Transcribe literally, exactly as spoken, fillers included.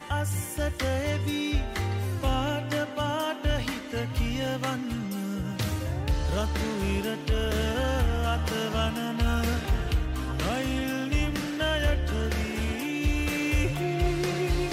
අස්සට එවී පාට පාට හිත කියවන්න රතු ඉරට අතවනන